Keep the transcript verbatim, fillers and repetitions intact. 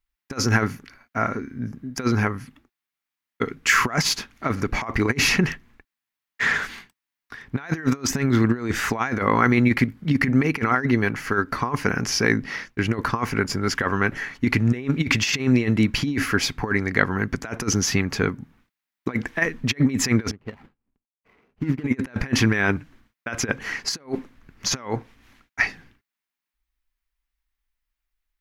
doesn't have uh, doesn't have uh, trust of the population. Neither of those things would really fly, though. I mean, you could you could make an argument for confidence. Say there's no confidence in this government. You could name you could shame the N D P for supporting the government, but that doesn't seem to, like, Jagmeet Singh doesn't care. He's going to get that pension, man. That's it. So so